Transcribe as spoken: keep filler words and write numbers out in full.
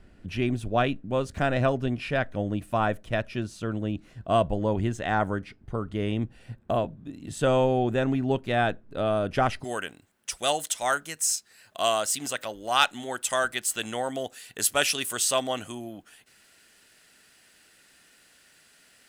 James White was kind of held in check, only five catches, certainly uh, below his average per game. Uh, so then we look at uh, Josh Gordon, twelve targets. Uh, seems like a lot more targets than normal, especially for someone who